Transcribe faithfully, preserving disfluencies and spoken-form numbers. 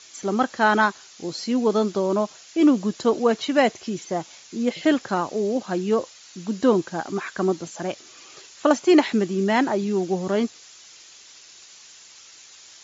isla markaana uu sii wadan doono inuu guto waajibaadkiisa iyo xilka uu u hayo guddoonka maxkamadda sare. Falastiin Axmed Iimaan ayuu ugu horeyn